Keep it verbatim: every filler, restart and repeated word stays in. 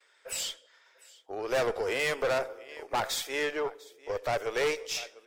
o Lelo Coimbra, o Max Filho, o Otávio Leite,